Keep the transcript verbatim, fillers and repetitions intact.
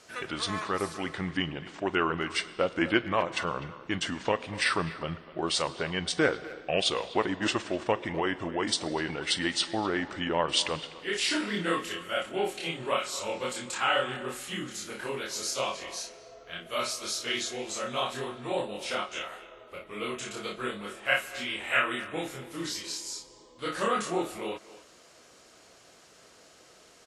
It is incredibly convenient for their image that they did not turn into fucking shrimpmen or something instead. Also, what a beautiful fucking way to waste away initiates for a P R stunt. It should be noted that Wolf King Russ all but entirely refused the Codex Astartes, and thus the Space Wolves are not your normal chapter, but bloated to the brim with hefty, hairy wolf enthusiasts. The current Wolf Lord